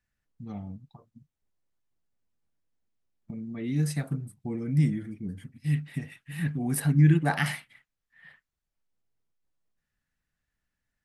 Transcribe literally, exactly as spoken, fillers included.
Và còn, còn mấy xe phân khối lớn thì uống sang như nước lã.